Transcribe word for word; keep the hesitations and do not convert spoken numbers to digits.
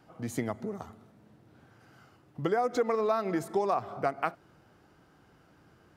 di Singapura. Beliau cemerlang di sekolah dan